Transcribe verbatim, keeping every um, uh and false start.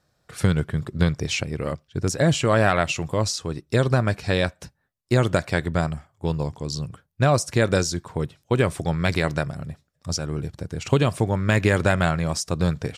főnökünk döntéseiről. És az első ajánlásunk az, hogy érdemek helyett érdekekben gondolkozzunk. Ne azt kérdezzük, hogy hogyan fogom megérdemelni az előléptetést, hogyan fogom megérdemelni azt a döntést.